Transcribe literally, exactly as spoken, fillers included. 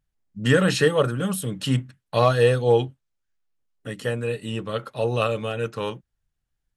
Bir ara şey vardı biliyor musun? Keep, A, E, ol. Ve kendine iyi bak. Allah'a emanet ol.